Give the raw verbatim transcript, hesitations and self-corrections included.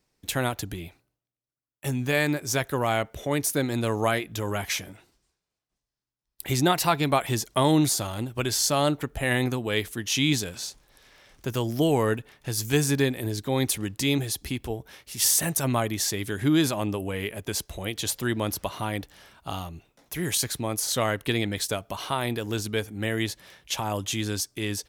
turn out to be. And then Zechariah points them in the right direction. He's not talking about his own son, but his son preparing the way for Jesus. That the Lord has visited and is going to redeem his people. He sent a mighty Savior who is on the way at this point, just three months behind, um, three or six months, sorry, I'm getting it mixed up, behind Elizabeth. Mary's child, Jesus, is